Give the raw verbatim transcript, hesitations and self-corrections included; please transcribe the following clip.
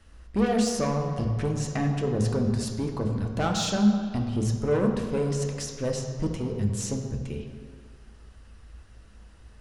Pierre saw that Prince Andrew was going to speak of Natasha, and his broad face expressed pity and sympathy.